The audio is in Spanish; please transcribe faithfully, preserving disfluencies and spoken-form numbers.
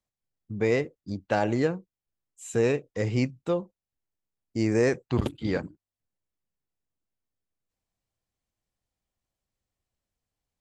B, Italia, C, Egipto y D, Turquía.